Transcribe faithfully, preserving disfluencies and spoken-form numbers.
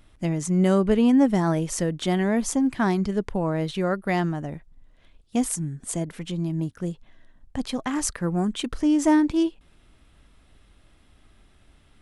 There is nobody in the valley so generous and kind to the poor as your grandmother." "Yes'm," said Virginia meekly. "But you'll ask her, won't you please, Auntie?"